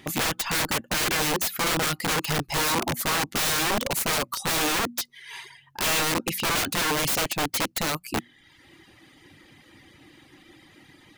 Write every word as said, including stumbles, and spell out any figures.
of your target audience for a marketing campaign or for a brand or for a client. Um, if you're not doing research on TikTok,